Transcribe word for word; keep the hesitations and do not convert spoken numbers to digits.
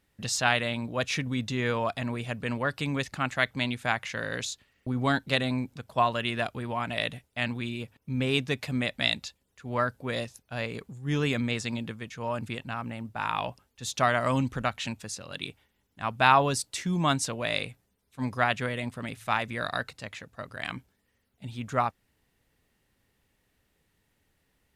deciding what should we do. And we had been working with contract manufacturers. We weren't getting the quality that we wanted. And we made the commitment to work with a really amazing individual in Vietnam named Bao to start our own production facility. Now, Bao was two months away from graduating from a five-year architecture program, and he dropped